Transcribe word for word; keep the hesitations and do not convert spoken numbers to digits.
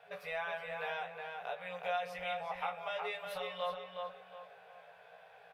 في عمنا أبي القاسم محمد صلى الله